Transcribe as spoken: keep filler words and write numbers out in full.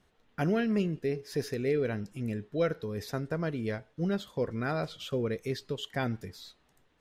Anualmente se celebran en el puerto de Santa María unas jornadas sobre estos cantes.